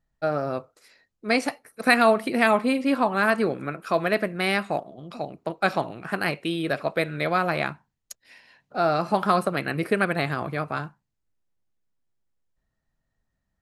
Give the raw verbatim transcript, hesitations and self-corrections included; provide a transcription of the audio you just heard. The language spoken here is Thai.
เอ่อ ไม่ใช่ แพลวที่ แพลวที่ ที่ครองราชอยู่มัน เขาไม่ได้เป็นแม่ของ ของตรง เอ๊ย ของท่าน I-T แต่เขาเป็น เรียกว่าอะไรอะ เอ่อ Hong House สมัยนั้นที่ขึ้นมาเป็น Thai House นึกออกเปล่า?